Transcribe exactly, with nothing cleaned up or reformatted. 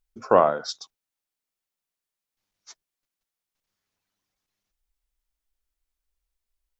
surprised